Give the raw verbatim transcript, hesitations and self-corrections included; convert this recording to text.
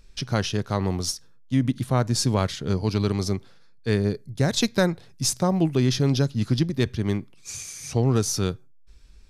karşı karşıya kalmamız gibi bir ifadesi var e, hocalarımızın. E, gerçekten İstanbul'da yaşanacak yıkıcı bir depremin sonrası